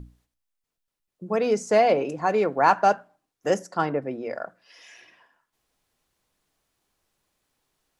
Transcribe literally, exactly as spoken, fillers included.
What do you say? How do you wrap up this kind of a year?